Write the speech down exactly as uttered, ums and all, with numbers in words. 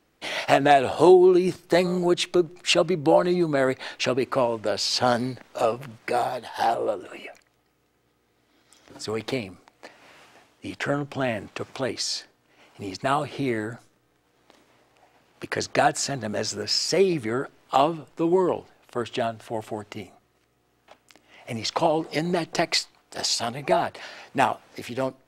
And that holy thing which shall be born of you, Mary, shall be called the Son of God. Hallelujah. So he came. The eternal plan took place. And he's now here because God sent him as the Savior of the world. First John four fourteen. And he's called in that text the Son of God. Now, if you don't